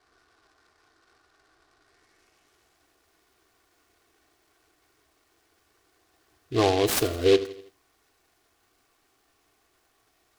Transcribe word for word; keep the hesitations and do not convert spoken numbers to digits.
Nossa, é.